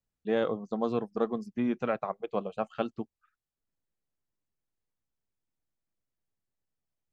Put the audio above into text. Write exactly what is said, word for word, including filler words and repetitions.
اللي هي ذا ماذر اوف دراجونز دي طلعت عمته ولا مش عارف خالته.